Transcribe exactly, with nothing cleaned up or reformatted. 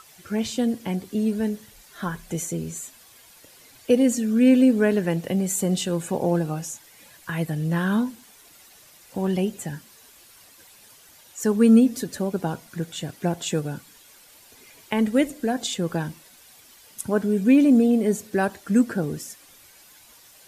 depression, and even heart disease. It is really relevant and essential for all of us, either now or later. So we need to talk about blood sugar. And with blood sugar, what we really mean is blood glucose.